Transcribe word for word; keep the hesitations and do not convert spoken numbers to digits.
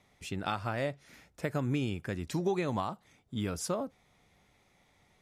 신 아하의 Take On Me까지 두 곡의 음악 이어서